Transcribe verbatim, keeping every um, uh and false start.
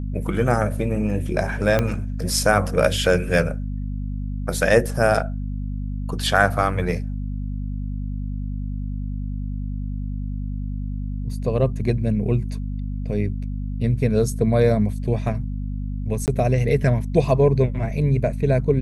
وكلنا عارفين إن في الأحلام الساعة بتبقى شغالة. فساعتها كنتش عارف أعمل إيه. واستغربت جدا وقلت طيب يمكن ازازة المية مفتوحة. بصيت عليها لقيتها مفتوحة برضه مع إني بقفلها كل